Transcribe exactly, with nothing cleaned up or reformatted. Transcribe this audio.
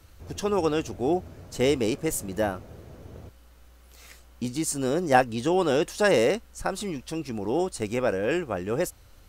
구천억 원을 주고 재매입했습니다. 이지스는 약 이조 원을 투자해 삼십육 층 규모로 재개발을 완료했습니다.